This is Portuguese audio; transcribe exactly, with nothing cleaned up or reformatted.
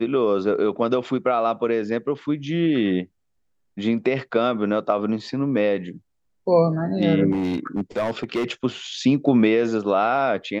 Maravilhoso. Eu, eu- quando eu fui para lá, por exemplo, eu fui de, de intercâmbio, né? Eu estava no ensino médio. Pô, maneiro. E então eu fiquei tipo cinco meses lá, tinha